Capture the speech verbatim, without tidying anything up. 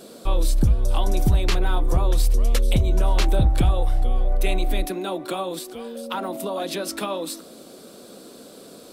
Only flame when I roast, and you know I'm the GOAT. Danny Phantom, no ghost. I don't flow, I just coast.